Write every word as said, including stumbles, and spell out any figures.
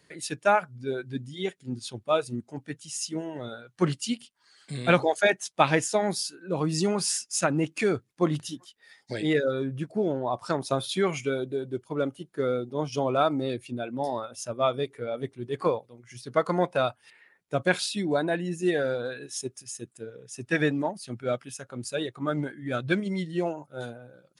Ils se targuent de de dire qu'ils ne sont pas une compétition, heu, politique, Mmh. alors qu'en fait, par essence, l'Eurovision, ç ça n'est que politique Oui. et heu, du coup, on après on s'insurge de de de problématiques, heu, dans ce genre-là, mais finalement, heu, ça va avec, heu, avec le décor. Donc je sais pas comment tu as tu as perçu ou analysé, heu, cet cet, heu, cet événement, si on peut appeler ça comme ça. Il y a quand même eu un demi million, heu